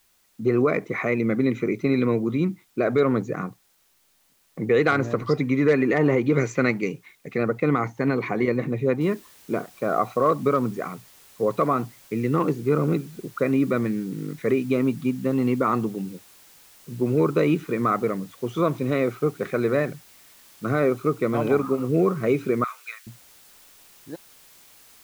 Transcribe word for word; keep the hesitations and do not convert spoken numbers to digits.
دلوقتي حالي ما بين الفرقتين اللي موجودين، لا بيراميدز اعلى، بعيد عن تمام. الصفقات الجديده اللي الاهلي هيجيبها السنه الجايه، لكن انا بتكلم على السنه الحاليه اللي احنا فيها ديت، لا كافراد بيراميدز اعلى. هو طبعا اللي ناقص بيراميدز وكان يبقى من فريق جامد جدا ان يبقى عنده جمهور. الجمهور ده يفرق مع بيراميدز خصوصا في نهائي افريقيا، خلي بالك نهائي افريقيا من طبعا غير جمهور هيفرق معاهم جامد.